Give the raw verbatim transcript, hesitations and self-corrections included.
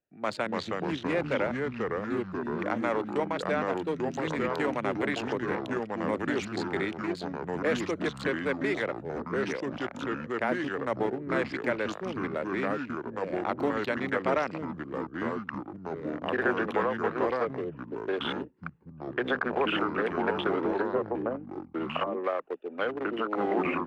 μας ανησυχεί ιδιαίτερα, διότι αναρωτιόμαστε αν αυτό τους δίνει δικαίωμα να βρίσκονται νοτίως της Κρήτης, έστω και ψευδεπίγραφο δικαίωμα, κάτι που να μπορούν να επικαλεστούν δηλαδή, ακόμη κι αν είναι παράνομο. Κύριε Δικορά, έτσι ακριβώς είναι, αλλά από τον Εύρο